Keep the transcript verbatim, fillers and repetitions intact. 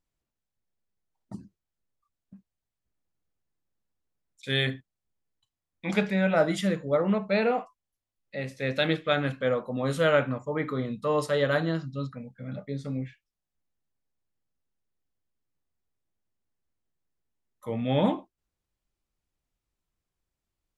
Sí. Nunca he tenido la dicha de jugar uno, pero este, está en mis planes, pero como yo soy aracnofóbico y en todos hay arañas, entonces como que me la pienso mucho. ¿Cómo?